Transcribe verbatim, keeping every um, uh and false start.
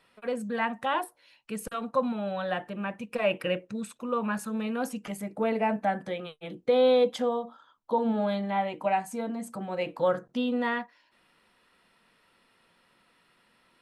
flores blancas que son como la temática de crepúsculo más o menos y que se cuelgan tanto en el techo como en la decoraciones como de cortina.